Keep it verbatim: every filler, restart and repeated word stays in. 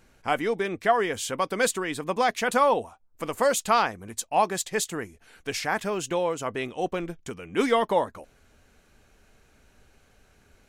Have you been curious about the mysteries of the Black Chateau? For the first time in its august history, the Chateau's doors are being opened to the New York Oracle.